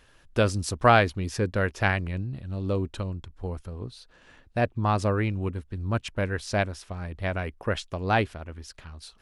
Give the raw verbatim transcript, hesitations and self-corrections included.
"Doesn't surprise me," said D'Artagnan in a low tone to Porthos. "That Mazarin would have been much better satisfied had I crushed the life out of his counsel."